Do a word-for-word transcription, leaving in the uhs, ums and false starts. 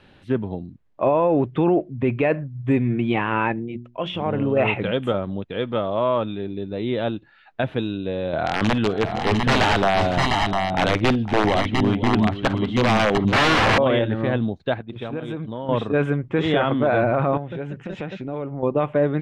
سيبهم. اه وطرق بجد م- يعني تقشعر الواحد. متعبة متعبة، اه اللي اللي يلاقيه قال قافل، آه، عامل له قفل على على جلده، وعشان ويجيب المفتاح بسرعة، والمية اه المية يعني اللي فيها ما- المفتاح دي مش فيها مية لازم مش نار. لازم ايه يا تشرح عم بقى. ده؟ اه مش لازم تشرح عشان هو الموضوع فاهم